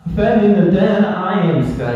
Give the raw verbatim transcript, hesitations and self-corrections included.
Fed in the den, I am Sky.